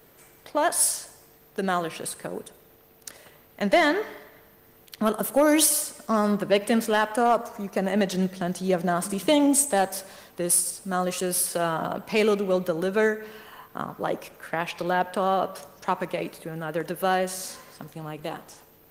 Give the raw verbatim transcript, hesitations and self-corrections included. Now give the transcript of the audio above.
plus the malicious code. And then, well, of course, on the victim's laptop, you can imagine plenty of nasty things that this malicious uh, payload will deliver, uh, like crash the laptop, propagate to another device, something like that.